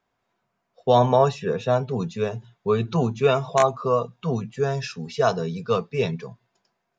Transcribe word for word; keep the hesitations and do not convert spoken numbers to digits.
黄毛雪山杜鹃为杜鹃花科杜鹃属下的一个变种。